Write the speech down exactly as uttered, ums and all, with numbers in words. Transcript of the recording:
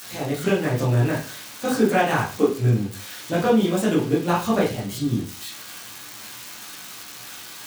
แทนในเครื่องในตรงนั้นน่ะก็คือกระดาษปึกหนึ่งแล้วก็มีวัสดุลึกลับเข้าไปแทนที่